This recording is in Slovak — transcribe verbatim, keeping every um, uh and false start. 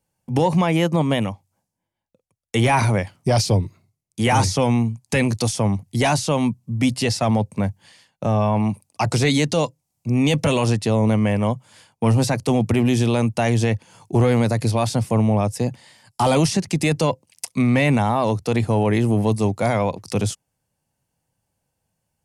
Boh má jedno meno. Jahve. Ja som. Ja Aj. som ten, kto som. Ja som bytie samotné. Um, akože je to nepreložiteľné meno. Môžeme sa k tomu priblížiť len tak, že urobíme také zvláštne formulácie. Ale už všetky tieto mená, o ktorých hovoríš v úvodzovkách, ktoré sú